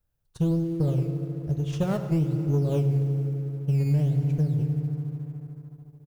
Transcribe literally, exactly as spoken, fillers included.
To and fro, like a sharp music will open, and the man trembled.